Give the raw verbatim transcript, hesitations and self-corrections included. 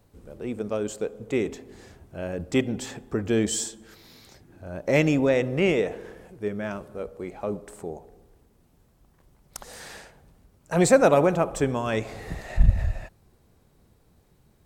But even those that did, uh, didn't produce uh, anywhere near the amount that we hoped for. Having said that, I went up to my